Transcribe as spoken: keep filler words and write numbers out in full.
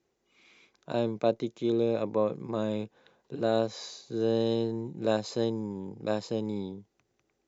I am particular about my Lasagne